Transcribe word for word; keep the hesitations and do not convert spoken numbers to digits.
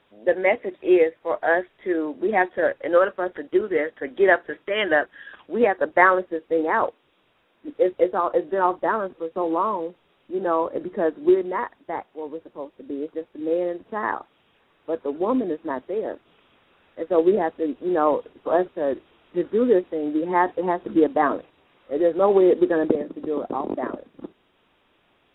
the message is for us to, we have to, in order for us to do this, to get up, to stand up, we have to balance this thing out. It, it's all, it's been off balance for so long, you know, because we're not back where we're supposed to be. It's just the man and the child. But the woman is not there. And so we have to, you know, for us to, to do this thing, we have it has to be a balance. And there's no way that we're going to be able to do it off balance.